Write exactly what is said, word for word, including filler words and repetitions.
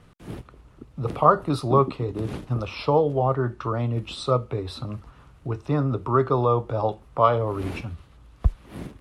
The park is located in the Shoalwater drainage subbasin within the Brigalow Belt bioregion.